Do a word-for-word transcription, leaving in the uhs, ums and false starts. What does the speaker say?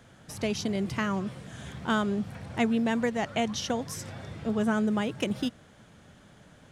Station in town. Um, I remember that Ed Schultz was on the mic, and he